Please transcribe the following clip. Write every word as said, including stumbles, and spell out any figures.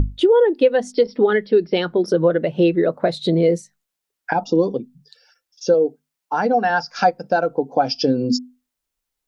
Do you want to give us just one or two examples of what a behavioral question is? Absolutely. So I don't ask hypothetical questions